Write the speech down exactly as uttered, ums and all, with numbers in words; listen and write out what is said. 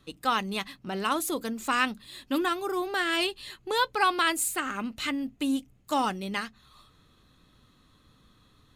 ก่อนเนี่ยมาเล่าสู่กันฟังน้องๆรู้ไหมเมื่อประมาณ สามพัน ปีก่อนเนี่ยนะ